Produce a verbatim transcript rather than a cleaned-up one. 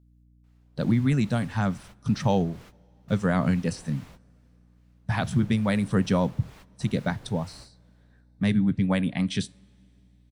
that we really don't have control over our own destiny. Perhaps we've been waiting for a job to get back to us. Maybe we've been waiting anxious